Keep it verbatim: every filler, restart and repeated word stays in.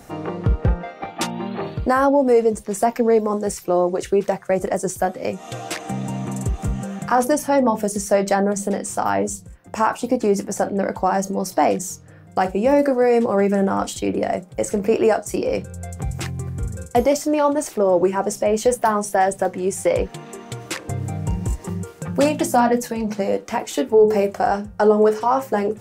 Now we'll move into the second room on this floor, which we've decorated as a study. As this home office is so generous in its size, perhaps you could use it for something that requires more space, like a yoga room or even an art studio. It's completely up to you. Additionally, on this floor, we have a spacious downstairs W C. We've decided to include textured wallpaper along with half-length